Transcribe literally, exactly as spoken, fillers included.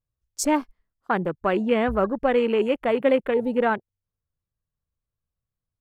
ச்சே, அந்த பையன் வகுப்பறையிலேயே கைகளை கழுவுகிறான்.